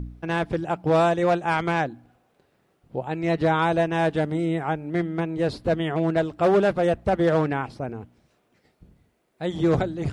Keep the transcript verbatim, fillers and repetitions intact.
لنا في الأقوال والأعمال، وأن يجعلنا جميعا ممن يستمعون القول فيتبعون أحسنه. أيها الإخوة